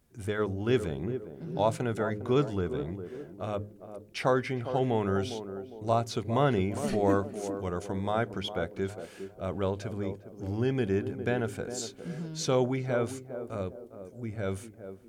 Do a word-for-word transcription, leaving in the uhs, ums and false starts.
they're living, often a very good living, uh, charging homeowners lots of money for what are, from my perspective, uh, relatively limited benefits. Mm-hmm. So we have uh, we have